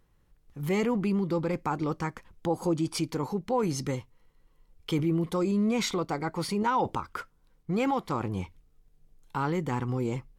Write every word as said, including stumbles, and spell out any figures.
Veru by mu dobre padlo tak pochodiť si trochu po izbe. Keby mu to i nešlo tak ako si naopak. Nemotorne. Ale darmo je.